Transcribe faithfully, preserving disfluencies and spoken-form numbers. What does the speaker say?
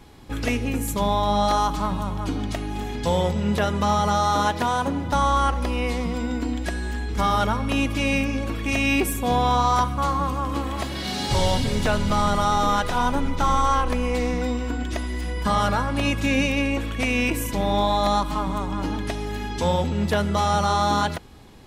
lý xoa om jambala jalantarie tanamiti lý xoa om jambala jalantarie tanamiti lý xoa om jambala